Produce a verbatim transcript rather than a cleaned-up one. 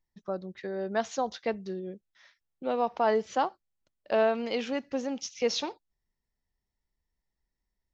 quoi. Donc, heu, merci en tout cas de de m'avoir parlé de ça. Hem et je voulais te poser une petite question.